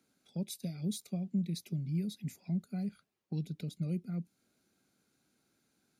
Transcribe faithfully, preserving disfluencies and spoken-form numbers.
Trotz der Austragung des Turniers in Frankreich wurde das Neubauprojekt